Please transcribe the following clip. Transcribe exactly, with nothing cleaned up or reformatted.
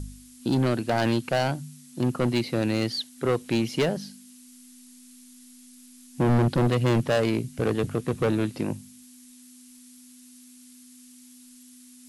inorgánica en condiciones propicias. Un montón de gente ahí, pero yo creo que fue el último.